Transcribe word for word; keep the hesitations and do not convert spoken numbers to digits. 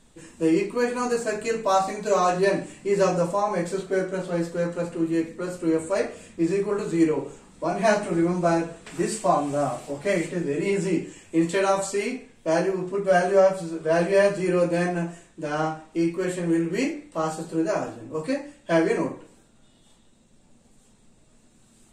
The equation of the circle passing through origin is of the form x square plus y square plus two g x plus two f y is equal to zero. One has to remember this formula. Okay, it is very easy. Instead of c value, put value of value as zero, then the equation will be passes through the origin. Okay, have a note.